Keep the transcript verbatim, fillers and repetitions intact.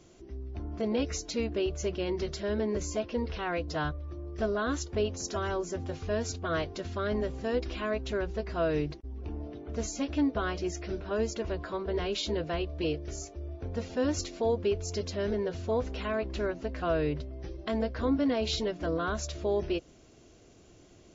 The next two beats again determine the second character. The last beat styles of the first byte define the third character of the code. The second byte is composed of a combination of eight bits. The first four bits determine the fourth character of the code, and the combination of the last four bits